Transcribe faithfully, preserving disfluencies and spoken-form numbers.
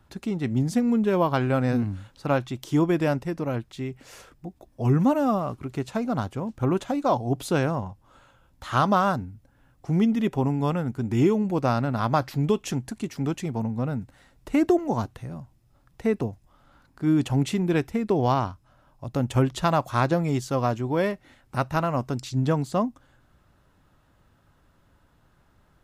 특히 이제 민생 문제와 관련해서랄지 음. 기업에 대한 태도랄지 뭐 얼마나 그렇게 차이가 나죠? 별로 차이가 없어요. 다만 국민들이 보는 거는 그 내용보다는 아마 중도층, 특히 중도층이 보는 거는 태도인 것 같아요. 태도. 그 정치인들의 태도와 어떤 절차나 과정에 있어 가지고의 나타나는 어떤 진정성,